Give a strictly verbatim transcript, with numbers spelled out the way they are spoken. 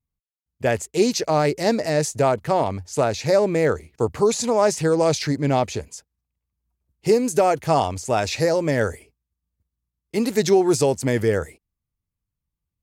That's H-I-M-S dot com slash Hail Mary for personalized hair loss treatment options. Hims dot com slash Hail Mary. Individual results may vary.